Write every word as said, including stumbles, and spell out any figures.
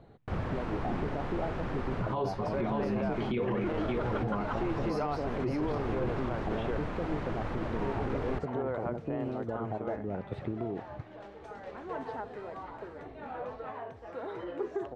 The house must be house must be here or here or She's asking for you or sure. Have ten or times dua ratus ribu. I'm on chapter like three. So